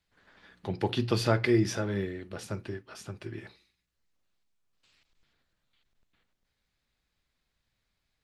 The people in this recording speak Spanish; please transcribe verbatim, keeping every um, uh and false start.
con poquito saque y sabe bastante, bastante bien.